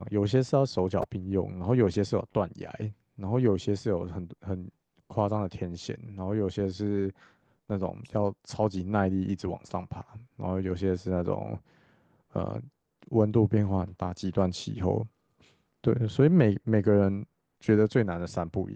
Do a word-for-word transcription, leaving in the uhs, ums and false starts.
有些是要手脚并用，然后有些是有断崖，然后有些是有很很夸张的天险，然后有些是那种要超级耐力一直往上爬，然后有些是那种呃温度变化很大极端气候。对，所以每每个人觉得最难的山不一